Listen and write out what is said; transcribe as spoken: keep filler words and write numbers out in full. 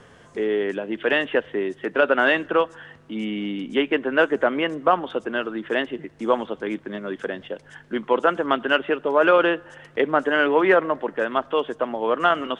eh, las diferencias se, se tratan adentro y, y hay que entender que también vamos a tener diferencias y vamos a seguir teniendo diferencias. Lo importante es mantener ciertos valores, es mantener el gobierno, porque además todos estamos gobernando, no